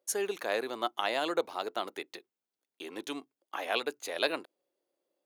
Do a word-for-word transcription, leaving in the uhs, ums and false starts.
സൈഡിൽ കയറി വന്ന അയാളുടെ ഭാഗത്താണ് തെറ്റ്. എന്നിട്ടും അയാളുടെ ചെല കണ്ട.